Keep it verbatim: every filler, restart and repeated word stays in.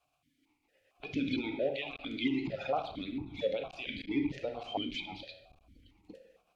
Mittelpädagogin Angelika Hartmann verweist sie an die Lebenslange Freundschaft.